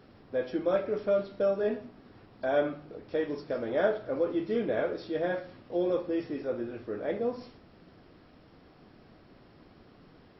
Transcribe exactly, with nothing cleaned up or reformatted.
There are two microphones built in, um, cables coming out, and what you do now is you have all of these, these are the different angles.